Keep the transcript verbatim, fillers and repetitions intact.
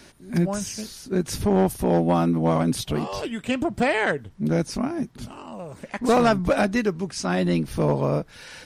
It's, Warren Street? It's four forty-one Warren Street. Oh, you came prepared. That's right. Oh, excellent. Well, I've, I did a book signing for uh,